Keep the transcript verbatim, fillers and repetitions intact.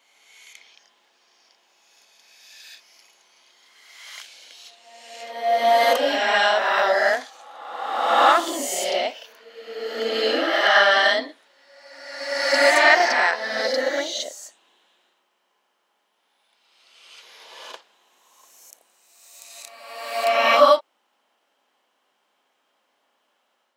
We have our walking stick, glue, and tap tap onto the branches.